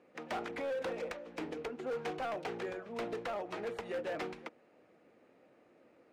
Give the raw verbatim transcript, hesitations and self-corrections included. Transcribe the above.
Control the town, they rule the town, we never fear them.